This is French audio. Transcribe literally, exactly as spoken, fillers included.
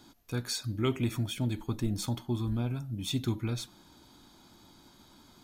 Tax bloque les fonctions des protéines centrosomales du cytoplasme.